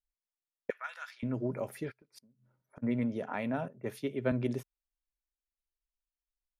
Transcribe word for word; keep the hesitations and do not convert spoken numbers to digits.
Der Baldachin ruht auf vier Stützen, von denen je einer der vier Evangelisten